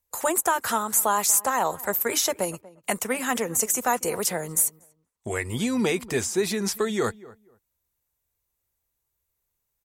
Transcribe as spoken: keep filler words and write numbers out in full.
Quince.com slash style for free shipping and three sixty-five day returns. When you make decisions for your